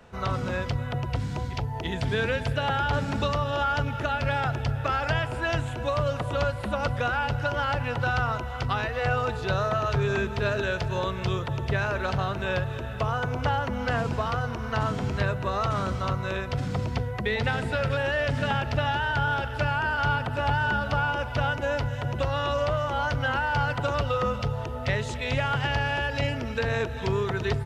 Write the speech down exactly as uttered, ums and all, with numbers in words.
İzmir, İstanbul, Ankara, parasız pulsuz sokaklarda, aile ocağı, telefonlu kerhane, bana ne, bana ne, bana ne. Bin asırlık ata, ata, ata vatanım, Doğu Anadolu, eşkıya elinde Kurdistan.